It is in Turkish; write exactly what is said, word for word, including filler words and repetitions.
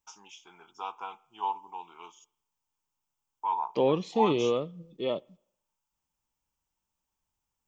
mi işlenir? Zaten yorgun oluyoruz falan. Doğru söylüyor. Ya